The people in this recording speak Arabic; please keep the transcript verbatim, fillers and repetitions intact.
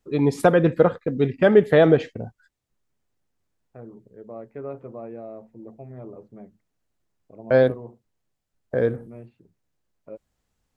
نستبعد الفراخ بالكامل فهي مش فراخ. حلو، يبقى كده تبقى يا في اللحوم يا الأسماك طالما حلو. اختاروا. حلو. ماشي.